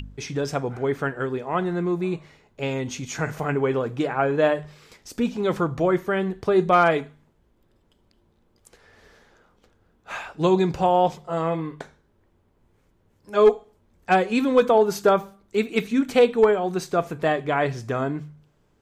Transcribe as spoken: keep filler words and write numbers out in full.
She does have a boyfriend early on in the movie, and she's trying to find a way to like get out of that. Speaking of her boyfriend, played by Logan Paul, um, nope. Uh, even with all the stuff, if if you take away all the stuff that that guy has done,